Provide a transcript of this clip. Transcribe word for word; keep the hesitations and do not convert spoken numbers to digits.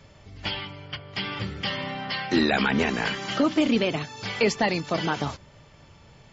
La mañana. COPE Rivera. Estar informado.